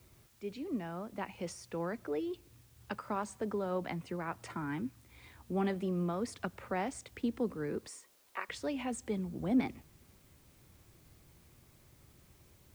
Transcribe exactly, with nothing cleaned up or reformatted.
Did you know that historically, across the globe and throughout time, one of the most oppressed people groups actually has been women?